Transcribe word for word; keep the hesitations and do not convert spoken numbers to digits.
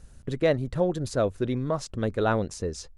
But again, he told himself that he must make allowances.